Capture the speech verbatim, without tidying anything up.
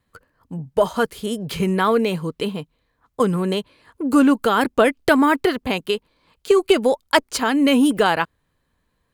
بہت ہی گھناؤنے ہوتے ہیں۔ انہوں نے گلوکار پر ٹماٹر پھینکے کیونکہ وہ اچھا نہیں گا رہا۔